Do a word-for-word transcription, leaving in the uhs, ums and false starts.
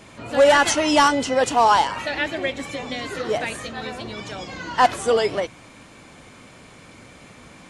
So we are too young to retire. So as a registered nurse, you're yes. facing losing your job? Absolutely.